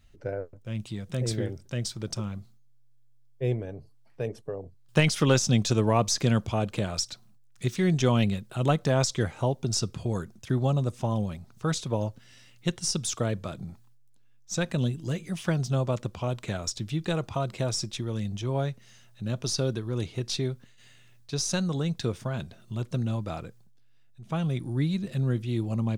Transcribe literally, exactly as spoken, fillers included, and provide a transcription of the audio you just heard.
That. Thank you. Thanks Amen. for thanks for the time. Amen. Thanks, bro. Thanks for listening to the Rob Skinner podcast. If you're enjoying it, I'd like to ask your help and support through one of the following. First of all, hit the subscribe button. Secondly, let your friends know about the podcast. If you've got a podcast that you really enjoy, an episode that really hits you, just send the link to a friend and let them know about it. And finally, read and review one of my